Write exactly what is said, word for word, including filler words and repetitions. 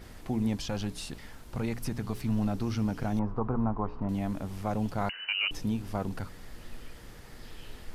wspólnie przeżyć projekcję tego filmu na dużym ekranie z dobrym nagłaśnieniem w warunkach letnich, w warunkach